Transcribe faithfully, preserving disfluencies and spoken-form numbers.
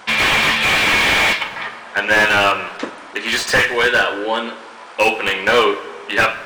And then um, if you just take away that one opening note, you have